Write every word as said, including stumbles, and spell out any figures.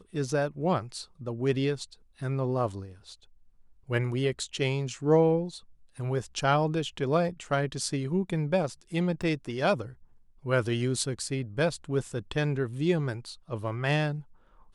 is at once the wittiest and the loveliest. When we exchange roles, and with childish delight try to see who can best imitate the other, whether you succeed best with the tender vehemence of a man,